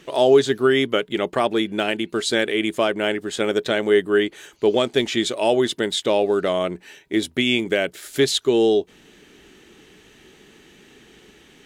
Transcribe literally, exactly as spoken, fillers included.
always agree, but, you know, probably ninety percent, eighty-five, ninety percent of the time we agree. But one thing she's always been stalwart on is being that fiscal